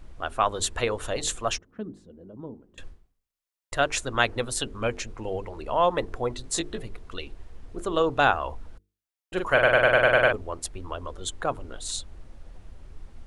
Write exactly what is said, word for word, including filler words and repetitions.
My father's pale face flushed crimson in a moment. He touched the magnificent merchant lord on the arm and pointed significantly, with a low bow. The crab had once been my mother's governess.